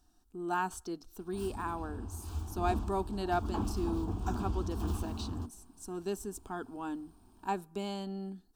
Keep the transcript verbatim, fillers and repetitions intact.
lasted three hours. So I've broken it up into a couple different sections. So this is part one. I've been